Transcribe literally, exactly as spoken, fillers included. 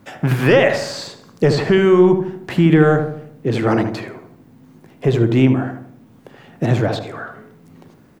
This is who Peter is running to, his Redeemer and his rescuer.